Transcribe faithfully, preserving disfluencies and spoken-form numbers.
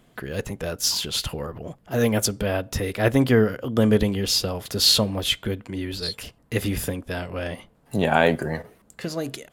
agree. I think that's just horrible. I think that's a bad take. I think you're limiting yourself to so much good music if you think that way. Yeah, I agree. Because, like,